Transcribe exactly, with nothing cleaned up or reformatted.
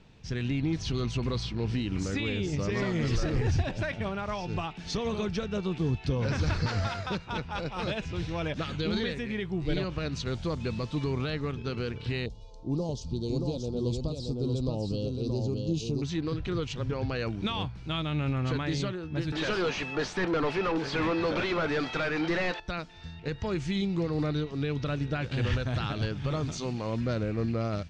essere l'inizio del suo prossimo film, sì, questa, sì, no? sì, sì. Sai che è una roba, sì. Solo che ho già dato tutto. Adesso ci vuole no, un mese di recupero. Io penso che tu abbia battuto un record, perché un ospite che un viene ospite nello spazio delle nove ed esordisce così non credo ce l'abbiamo mai avuto. No, no, no, no, no, cioè, mai, di, solito, mai di, di solito ci bestemmiano fino a un secondo prima di entrare in diretta e poi fingono una neutralità che non è tale. Però insomma va bene, non,